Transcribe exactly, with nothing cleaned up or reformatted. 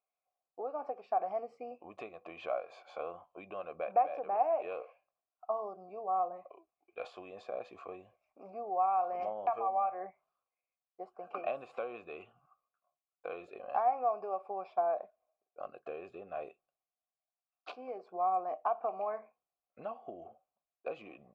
We're gonna take a shot of Hennessy. We taking three shots, so we doing it back, back to back. back? Yep. Oh, you wildin'. That's sweet and sassy for you. You wildin'. On, got my me. water, just in case. And it's Thursday. Thursday, man. I ain't gonna do a full shot. On a Thursday night. She is wildin'. I put more? No. That's you.